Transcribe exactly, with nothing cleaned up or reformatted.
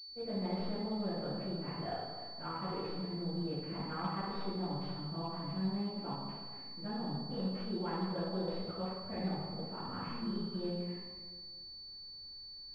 那个男生默默的走进来了，然后他就一直很努力的看，然后他就是那种长头发，像那一种，你知道那种电器玩的或者是 cosplay 那种头发嘛，是一边